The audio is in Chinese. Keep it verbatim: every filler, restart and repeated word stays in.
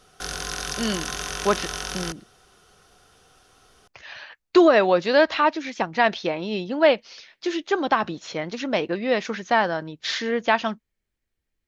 嗯，我只嗯。对，我觉得他就是想占便宜，因为就是这么大笔钱，就是每个月说实在的，你吃加上